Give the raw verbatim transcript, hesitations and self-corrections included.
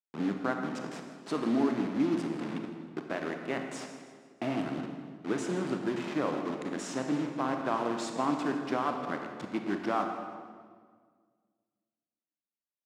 from your preferences. So the more you use Indeed, the better it gets. And listeners of this show will get a seventy-five dollars sponsored job credit to get your job